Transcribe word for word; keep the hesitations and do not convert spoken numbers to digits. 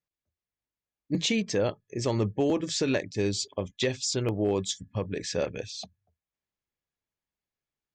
Nchita is on the board of selectors of Jefferson Awards for Public Service.